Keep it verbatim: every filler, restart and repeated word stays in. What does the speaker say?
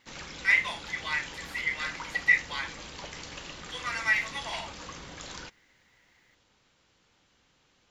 ให้บอกกี่วันสิบสี่วันสิบเจ็ดวันกรมอนามัยเขาก็บอก